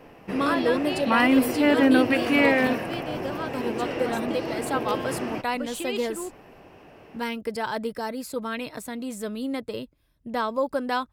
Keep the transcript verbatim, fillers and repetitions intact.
Mine's hidden over here. वक्त रहंदे पैसा वापस मोटाए न सघियसि। बैंक जा अधिकारी सुभाणे असांजी ज़मीन ते दावो कंदा